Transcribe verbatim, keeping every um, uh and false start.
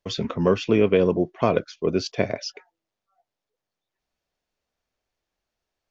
some commercially available products for this task.